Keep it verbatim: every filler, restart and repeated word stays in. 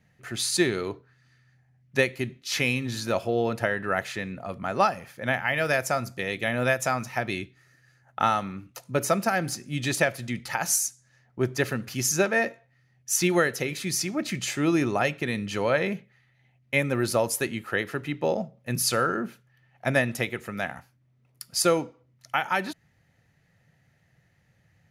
pursue that could change the whole entire direction of my life. And I, I know that sounds big. I know that sounds heavy. Um, but sometimes you just have to do tests with different pieces of it, see where it takes you, see what you truly like and enjoy and the results that you create for people and serve, and then take it from there. So I, I just